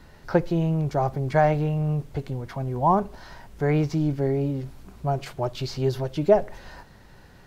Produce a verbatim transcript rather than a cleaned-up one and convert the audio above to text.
Clicking, dropping, dragging, picking which one you want. Very easy, very much what you see is what you get.